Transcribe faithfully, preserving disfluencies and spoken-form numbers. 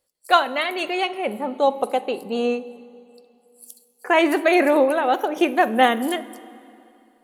ก่อนหน้านี้ก็ยังเห็นทำตัวปกติดีใครจะไปรู้ล่ะว่าเขาคิดแบบนั้นน่ะ